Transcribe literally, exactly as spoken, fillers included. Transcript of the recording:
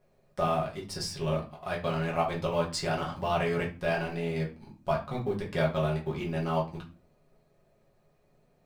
itse silloin aikoinaan niin ravintoloitsijana, baariyrittäjänä, niin paikka on kuitenkin aika lailla niin kuin in and out.